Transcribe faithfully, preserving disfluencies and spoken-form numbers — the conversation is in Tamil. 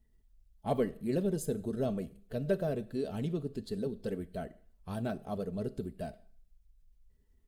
அவள் இளவரசர் குர்ராமை கந்தகாருக்கு அணிவகுத்துச் செல்ல உத்தரவிட்டாள். ஆனால் அவர் மறுத்துவிட்டார்.